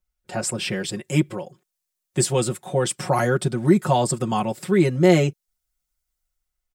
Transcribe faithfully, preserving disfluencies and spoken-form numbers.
Tesla shares in April. This was, of course, prior to the recalls of the Model three in May,